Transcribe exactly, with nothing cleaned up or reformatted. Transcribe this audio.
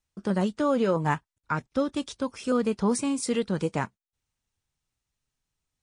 元大統領が圧倒的得票で当選すると出た。